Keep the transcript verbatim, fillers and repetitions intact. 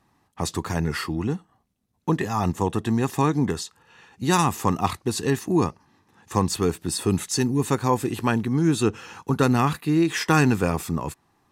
»Hast du keine Schule?« Und er antwortete mir Folgendes: »Ja, von acht bis elf Uhr. Von zwölf bis fünfzehn Uhr verkaufe ich mein Gemüse, und danach gehe ich Steine werfen auf